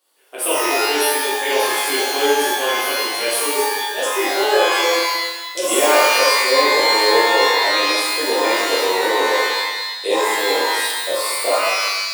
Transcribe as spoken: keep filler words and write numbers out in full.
I saw people posting that paid off their student loans and buying company Teslas. That's pretty cool, actually. That's yeah, that's great that they were able, I mean, it's pretty amazing that they were able to influence a stock